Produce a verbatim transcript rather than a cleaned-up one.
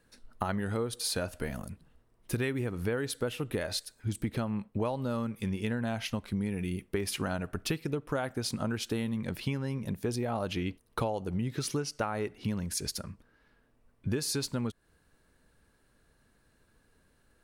I'm your host, Seth Balin. Today we have a very special guest who's become well known in the international community based around a particular practice and understanding of healing and physiology called the mucusless diet healing system. This system was